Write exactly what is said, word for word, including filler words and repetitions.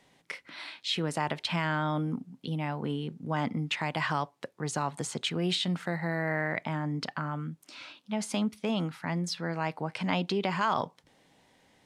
She was out of town. You know, we went and tried to help resolve the situation for her. And, um, you know, same thing. Friends were like, what can I do to help?